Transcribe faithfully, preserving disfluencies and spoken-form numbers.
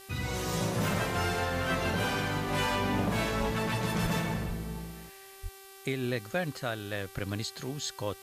Il-Gvern tal-Prim Ministru Scott